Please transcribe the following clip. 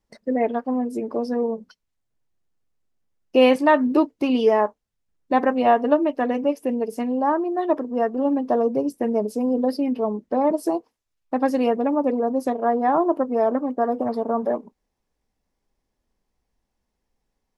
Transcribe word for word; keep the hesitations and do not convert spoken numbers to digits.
leerla como en cinco segundos. ¿Qué es la ductilidad? La propiedad de los metales de extenderse en láminas, la propiedad de los metales de extenderse en hilos sin romperse, la facilidad de los materiales de ser rayados, la propiedad de los metales que no se rompen.